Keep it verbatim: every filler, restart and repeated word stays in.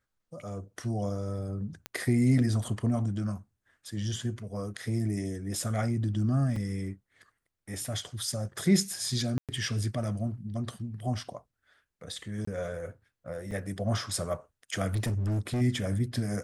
euh, pour euh, créer les entrepreneurs de demain. C'est juste fait pour euh, créer les, les salariés de demain et, et ça, je trouve ça triste si jamais tu choisis pas la bran- bonne tr- branche, quoi. Parce que euh, euh, il y a des branches où ça va, tu vas vite être bloqué, tu vas vite euh,